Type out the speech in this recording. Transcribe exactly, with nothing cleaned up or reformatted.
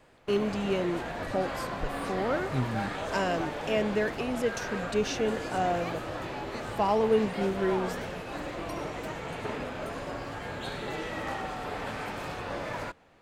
Indian cults before, mm-hmm. um, and there is a tradition of following gurus.